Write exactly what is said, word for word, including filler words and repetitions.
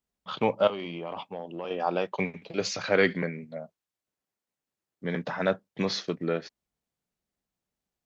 مخنوق أوي يا رحمة والله عليا، كنت لسه خارج من من امتحانات نصف ال